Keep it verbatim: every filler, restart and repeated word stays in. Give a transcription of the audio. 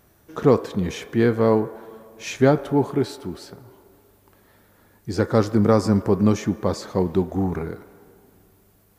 krotnie śpiewał światło Chrystusa i za każdym razem podnosił paschał do góry.